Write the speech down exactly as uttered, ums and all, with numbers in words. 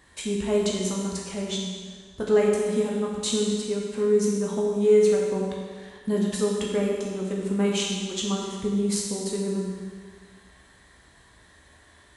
Few pages on that occasion, but later he had an opportunity of perusing the whole year's record, and had absorbed a great deal of information which might have been useful to him.